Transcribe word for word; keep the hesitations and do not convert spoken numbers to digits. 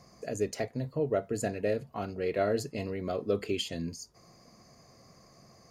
as a technical representative on radars in remote locations.